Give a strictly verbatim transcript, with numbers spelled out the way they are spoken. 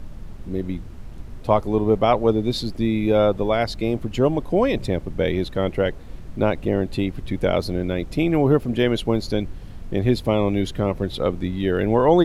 maybe talk a little bit about whether this is the uh, the last game for Gerald McCoy in Tampa Bay. His contract not guaranteed for two thousand nineteen. And we'll hear from Jameis Winston in his final news conference of the year. And we're only